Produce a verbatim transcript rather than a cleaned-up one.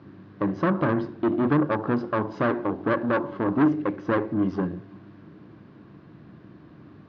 And sometimes it even occurs outside of wedlock for this exact reason.